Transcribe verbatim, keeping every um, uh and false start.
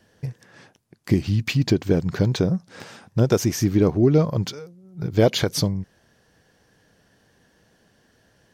geheatet werden könnte, ne, dass ich sie wiederhole und Wertschätzung